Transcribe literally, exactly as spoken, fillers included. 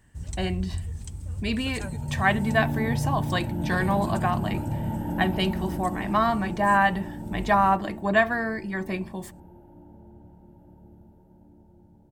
And maybe try to do that for yourself. Like, journal about, like, I'm thankful for my mom, my dad, my job, like, whatever you're thankful for.